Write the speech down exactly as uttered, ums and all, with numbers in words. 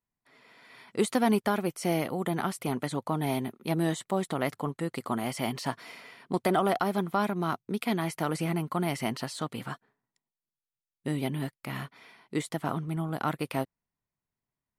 Ystäväni tarvitsee uuden astianpesukoneen ja myös poistoletkun pyykkikoneeseensa, mutta en ole aivan varma, mikä näistä olisi hänen koneeseensa sopiva. Myyjä nyökkää. Ystävä on minulle arkikäyttö.